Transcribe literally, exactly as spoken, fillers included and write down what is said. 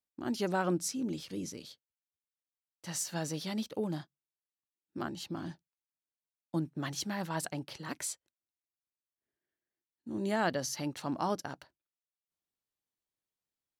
Manche waren ziemlich riesig. Das war sicher nicht ohne. Manchmal. Und manchmal war es ein Klacks? Nun ja, das hängt vom Ort ab.